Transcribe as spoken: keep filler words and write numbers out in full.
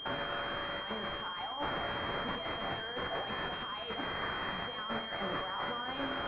on your tile to get the dirt like tied down there in the grout line.